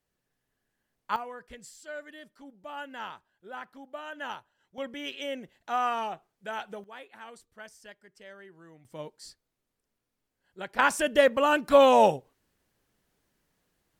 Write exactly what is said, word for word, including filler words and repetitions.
Our conservative Cubana, La Cubana, will be in uh, the, the White House press secretary room, folks. La Casa de Blanco.